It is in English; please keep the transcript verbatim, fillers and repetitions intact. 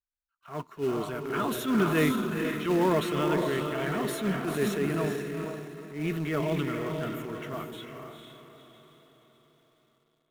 How cool is that? But how soon did they, Joe Oros, another great guy, how soon did they say, you know, even Gail Halderman worked on Ford trucks?